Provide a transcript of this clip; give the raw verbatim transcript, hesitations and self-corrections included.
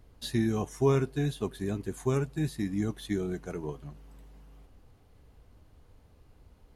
Ácidos fuertes, oxidantes fuertes y dióxido de carbono.